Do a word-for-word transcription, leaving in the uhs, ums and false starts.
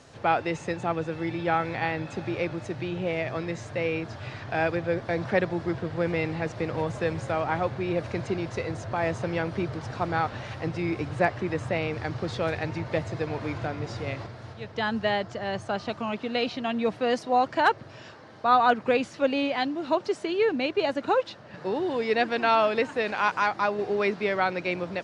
about this since I was a really young, and to be able to be here on this stage uh, with a, an incredible group of women has been awesome. So I hope we have continued to inspire some young people to come out and do exactly the same and push on and do better than what we've done this year. You've done that, uh, Sasha. Congratulations on your first World Cup. Bow out gracefully, and we hope to see you maybe as a coach. Oh, you never know. Listen, I, I, I will always be around the game of netball.